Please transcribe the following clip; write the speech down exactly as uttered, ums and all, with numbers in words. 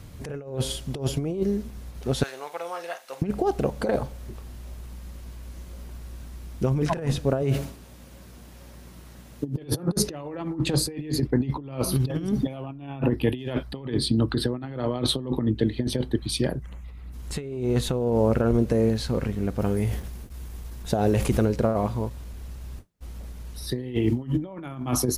entre los dos mil, o sea, no me acuerdo mal, era dos mil cuatro, creo. dos mil tres, por ahí. Lo interesante es que ahora muchas series y películas uh-huh. ya ni siquiera van a requerir actores, sino que se van a grabar solo con inteligencia artificial. Sí, eso realmente es horrible para mí. O sea, les quitan el trabajo. Sí, muy, no nada más es